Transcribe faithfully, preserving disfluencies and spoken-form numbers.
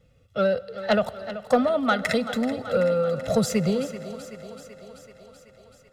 Euh, alors, comment malgré tout euh, procéder